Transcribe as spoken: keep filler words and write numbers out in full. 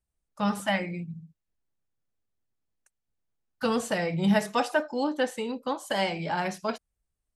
Consegue. Consegue. Em resposta curta, assim, consegue. A resposta